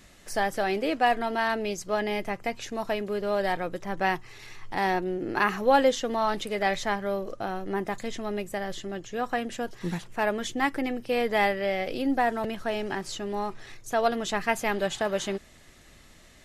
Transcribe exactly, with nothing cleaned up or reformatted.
ساعت آینده برنامه میزبان تک تک شما خواهیم بود و در رابطه به احوال شما، آنچه که در شهر و منطقه شما میگذره از شما جویا خواهیم شد. بله. فراموش نکنیم که در این برنامه خواهیم از شما سوال مشخصی هم داشته باشیم.